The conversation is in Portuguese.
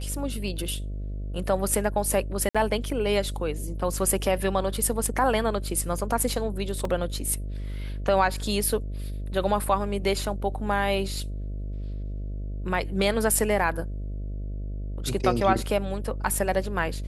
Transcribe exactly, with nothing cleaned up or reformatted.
pouquíssimos vídeos. Então você ainda consegue, você ainda tem que ler as coisas. Então, se você quer ver uma notícia, você tá lendo a notícia, não, você não tá assistindo um vídeo sobre a notícia. Então, eu acho que isso, de alguma forma, me deixa um pouco mais, mais menos acelerada. O TikTok eu Entendi. acho que é muito, acelera demais.